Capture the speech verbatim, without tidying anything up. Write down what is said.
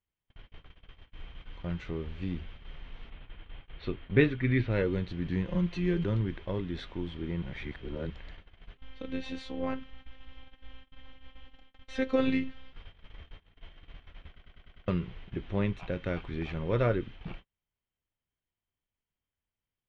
Control V. So basically this is how you're going to be doing until you're done with all the schools within Achievement. So this is one. Secondly, on the point data acquisition, what are the